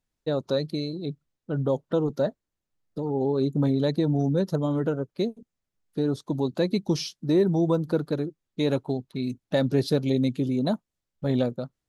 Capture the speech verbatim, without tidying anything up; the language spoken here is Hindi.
क्या होता है कि एक डॉक्टर होता है, तो वो एक महिला के मुंह में थर्मामीटर रख के फिर उसको बोलता है कि कुछ देर मुंह बंद कर कर के रखो कि टेम्परेचर लेने के लिए ना, महिला का।